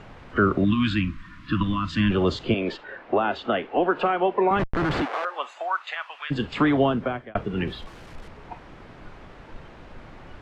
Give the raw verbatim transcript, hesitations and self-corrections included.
after losing to the Los Angeles Kings last night. Overtime open line, courtesy Cardinals four, Tampa wins at three one. Back after the news.